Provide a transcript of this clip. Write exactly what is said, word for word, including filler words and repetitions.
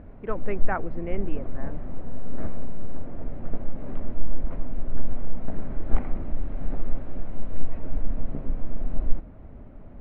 You don't think that was an Indian, then?